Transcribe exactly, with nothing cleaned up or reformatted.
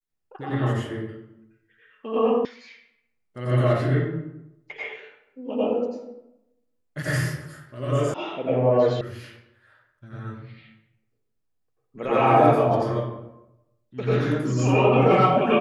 اتنين وعشرين. غلط. تلاتة وعشرين. غلط. خلاص. أربعة وعشرين. تمام. براحتك. براحتك. براحتك.